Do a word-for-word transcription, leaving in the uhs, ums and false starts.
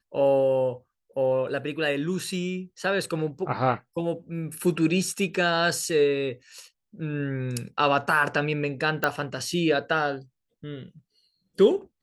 o, o la película de Lucy, ¿sabes? Como un poco Ajá. como mm, futurísticas, eh, mm, Avatar también me encanta, fantasía, tal. Mm. ¿Tú?